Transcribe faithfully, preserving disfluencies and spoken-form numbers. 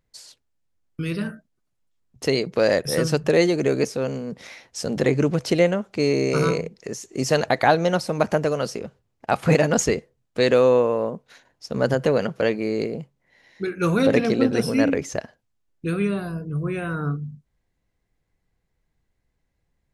Mira, Sí, pues eso, esos tres yo creo que son, son tres grupos chilenos ajá. que es- y son, acá al menos son bastante conocidos. Afuera no sé, pero son bastante buenos para que, Mira, los voy a para tener que en les cuenta, des una sí. revisada. Les voy a, los voy a,